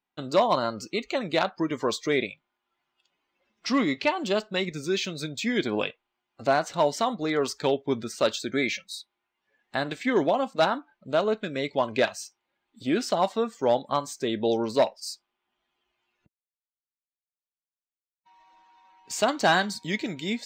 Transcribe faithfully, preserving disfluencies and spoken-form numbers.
done, and it can get pretty frustrating. True, you can't just make decisions intuitively. That's how some players cope with such situations. And if you're one of them, then let me make one guess. You suffer from unstable results. Sometimes you can give